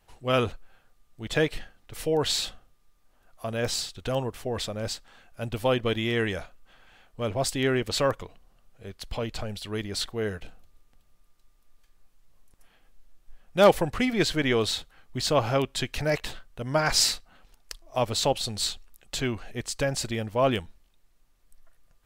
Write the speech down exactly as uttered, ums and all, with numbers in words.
Well, we take the force on S, the downward force on S, and divide by the area. Well, what's the area of a circle? It's pi times the radius squared. Now, from previous videos, we saw how to connect the mass of a substance to its density and volume.